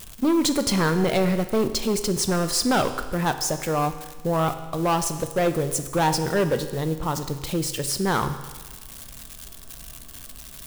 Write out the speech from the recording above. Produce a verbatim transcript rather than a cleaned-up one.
Nearer to the town, the air had a faint taste and smell of smoke, perhaps, after all, more a loss of the fragrance of grass and herbage than any positive taste or smell.